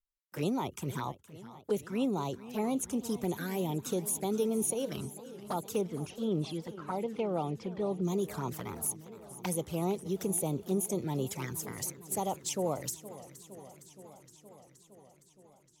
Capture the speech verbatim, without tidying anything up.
Greenlight can help. With Greenlight, parents can keep an eye on kids' spending and saving, while kids and teens use a card of their own to build money confidence. As a parent, you can send instant money transfers, set up chores,